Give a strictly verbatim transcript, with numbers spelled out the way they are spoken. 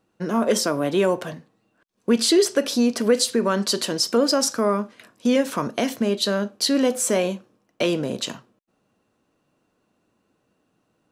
now is already open. We choose the key to which we want to transpose our score, here from F major to, let's say, A major.